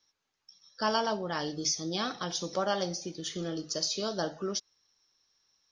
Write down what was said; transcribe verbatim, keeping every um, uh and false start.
Cal elaborar i dissenyar el suport a la institucionalització del clúster empresarial.